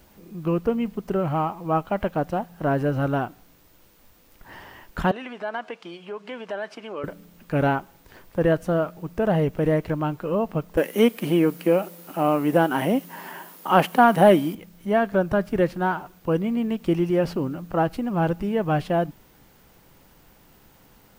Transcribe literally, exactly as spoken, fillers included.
गौतमीपुत्र हा वाकाटकाचा राजा झाला. खालील विधानापैकी योग्य विधानाची निवड करा. तर याचं उत्तर आहे पर्याय क्रमांक अ, फक्त एक हे योग्य विधान आहे. अष्टाध्यायी या ग्रंथाची रचना पनिनीने केलेली असून प्राचीन भारतीय भाषा